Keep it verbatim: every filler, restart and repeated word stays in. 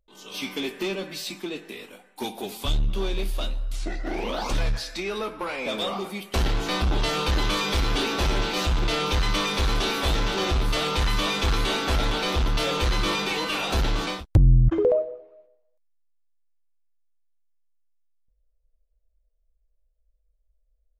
Cicletera bicicletera, cocofanto elefante, let's steal a brain, cavallo virtuoso.